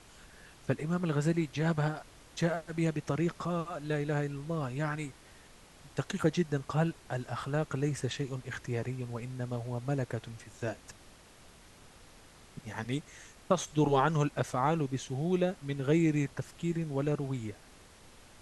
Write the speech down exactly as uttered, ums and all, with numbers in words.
فالإمام الغزالي جابها جاء بها بطريقة لا إله إلا الله، يعني دقيقة جدا. قال: الأخلاق ليس شيء اختياري وإنما هو ملكة في الذات، يعني تصدر عنه الأفعال بسهولة من غير تفكير ولا روية.